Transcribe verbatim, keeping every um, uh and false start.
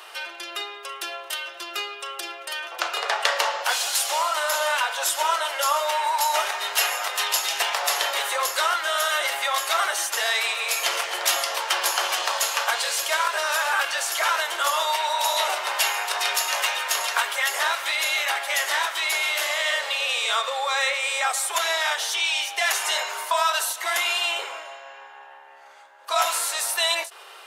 I just wanna, I just wanna know if you're gonna, if you're gonna stay. I just gotta, I just gotta know. I can't have it, I can't have it any other way. I swear she's destined for the screen. Closest thing